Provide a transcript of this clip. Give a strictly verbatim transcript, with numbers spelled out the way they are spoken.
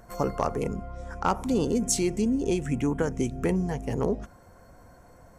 ফল পাবেন। আপনি যেদিনই এই ভিডিওটা দেখবেন না কেন